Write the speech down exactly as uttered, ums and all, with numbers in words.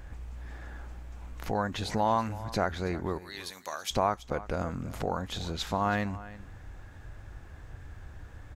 four inches long. It's actually, we're, we're using bar stock, but um, four inches is fine.